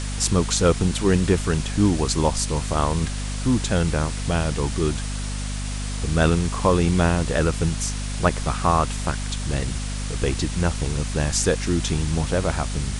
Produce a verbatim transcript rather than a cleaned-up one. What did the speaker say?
The smoke serpents were indifferent who was lost or found, who turned out bad or good. The melancholy mad elephants, like the hard fact men, abated nothing of their set routine whatever happened.